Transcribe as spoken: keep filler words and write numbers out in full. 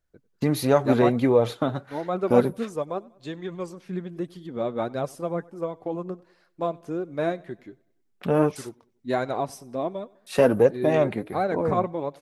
Simsiyah bir Ya bak, rengi var. normalde baktığın Garip. zaman Cem Yılmaz'ın filmindeki gibi abi. Hani aslına baktığın zaman kolanın mantığı meyan kökü, Evet. şurup. Yani aslında ama Şerbet, meyan e, kökü. aynen Oyun. karbonat